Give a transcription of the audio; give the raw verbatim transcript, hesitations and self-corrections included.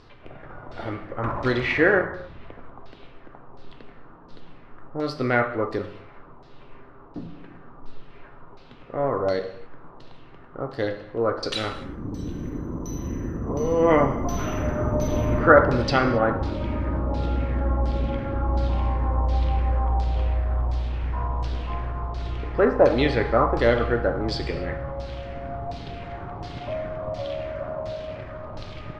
I'm, I'm pretty sure. How's the map looking? Alright. Okay, we'll exit now. Oh, crap on the timeline. It plays that music, but I don't think I ever heard that music in there.